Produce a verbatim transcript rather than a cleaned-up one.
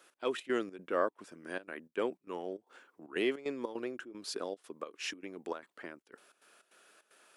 out here in the dark with a man I don't know, raving and moaning to himself about shooting a black panther.